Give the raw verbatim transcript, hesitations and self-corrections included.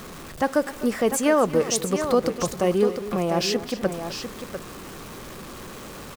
так как не хотела бы, чтобы кто-то повторил мои ошибки под